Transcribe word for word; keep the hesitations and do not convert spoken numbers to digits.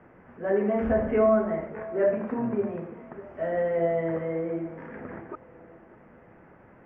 L'alimentazione, le abitudini, eh,